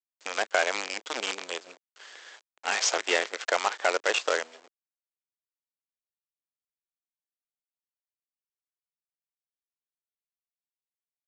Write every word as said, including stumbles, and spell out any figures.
né, cara? É muito lindo mesmo. Ah, essa viagem vai ficar marcada pra história mesmo.